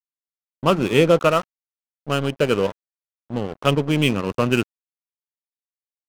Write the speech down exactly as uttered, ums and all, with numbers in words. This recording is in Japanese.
まず映画から、前も言ったけど、もう韓国移民がロサンゼルス